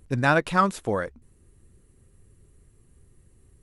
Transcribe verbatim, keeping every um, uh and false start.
then that accounts for it.